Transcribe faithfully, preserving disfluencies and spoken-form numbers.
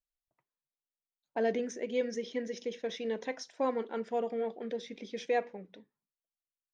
Allerdings ergeben sich hinsichtlich verschiedener Textformen und Anforderungen auch unterschiedliche Schwerpunkte.